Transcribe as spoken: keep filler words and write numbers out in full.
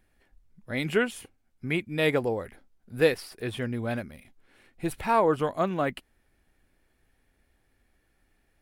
Rangers, meet Negalord. This is your new enemy. His powers are unlike